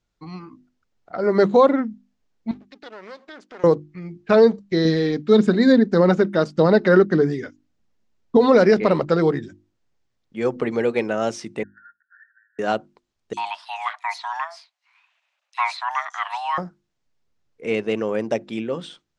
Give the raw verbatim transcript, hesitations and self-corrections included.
Mm, A lo mejor un poquito lo notas, pero mm, saben que tú eres el líder y te van a hacer caso, te van a creer lo que le digas. ¿Cómo lo harías para Ok. matar al gorila? Yo primero que nada, si tengo edad de personas, persona arroba, eh, de noventa kilos.